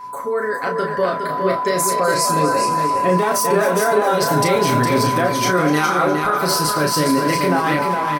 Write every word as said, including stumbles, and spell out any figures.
quarter of the book with this first movie. And that's that, there lies the danger, because if that's true, now I will preface this by saying that Nick and I